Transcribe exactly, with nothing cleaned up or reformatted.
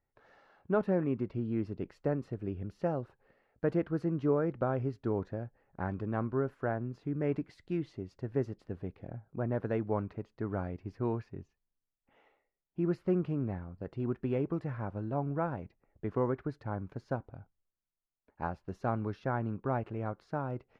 Not only did he use it extensively himself, but it was enjoyed by his daughter and a number of friends who made excuses to visit the vicar whenever they wanted to ride his horses. He was thinking now that he would be able to have a long ride before it was time for supper. As the sun was shining brightly outside,